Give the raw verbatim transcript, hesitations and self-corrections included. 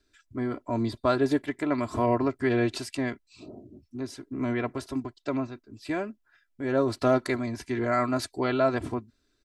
mi- o mis padres, yo creo que a lo mejor lo que hubiera hecho es que les- me hubiera puesto un poquito más de atención. Me hubiera gustado que me inscribieran a una escuela de fútbol,